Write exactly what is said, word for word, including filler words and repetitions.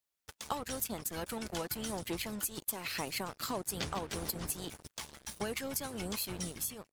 澳洲谴责中国军用直升机在海上靠近澳洲军机。维州将允许女性